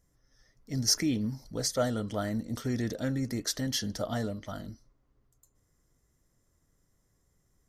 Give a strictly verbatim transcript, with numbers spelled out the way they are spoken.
In the scheme, West Island Line included only the extension to Island Line.